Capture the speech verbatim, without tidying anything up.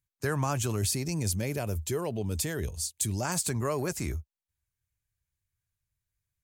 Their modular seating is made out of durable materials to last and grow with you.